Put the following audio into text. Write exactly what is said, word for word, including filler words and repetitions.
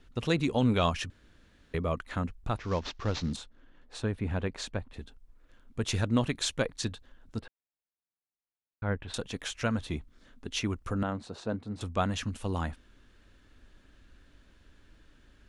that Lady Ongar should be about Count Pateroff's presence, Sophie had expected, but she had not expected that her to such extremity that she would pronounce a sentence of banishment for life.